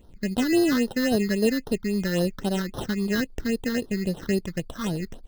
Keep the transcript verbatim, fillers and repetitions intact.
A dummy idea and the little kitten boy cut out some wood paper in the shape of a kite,